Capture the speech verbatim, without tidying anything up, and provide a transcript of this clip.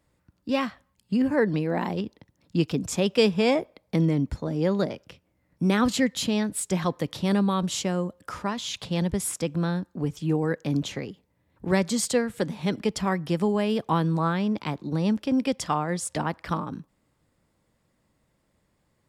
Yeah, you heard me right. You can take a hit and then play a lick. Now's your chance to help the Canna Mom Show crush cannabis stigma with your entry. Register for the Hemp Guitar giveaway online at lambkin guitars dot com.